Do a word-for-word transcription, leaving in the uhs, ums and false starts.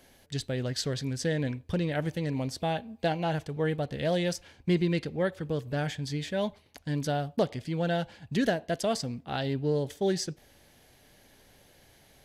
just by like sourcing this in and putting everything in one spot, not have to worry about the alias, maybe make it work for both Bash and Z Shell. And uh, look, if you want to do that, that's awesome. I will fully support